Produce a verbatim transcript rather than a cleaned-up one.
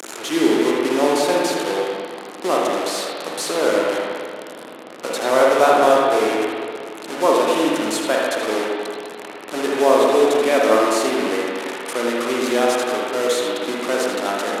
dual would be nonsensical, bloodless, absurd. But however that might be, it was a heathen spectacle, and it was altogether unseemly for an ecclesiastical person to be present at it.